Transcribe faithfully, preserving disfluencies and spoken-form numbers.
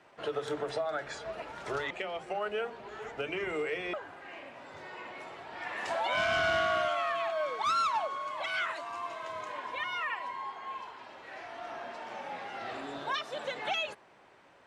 To the Supersonics. Three. California, the new A. Washington, D C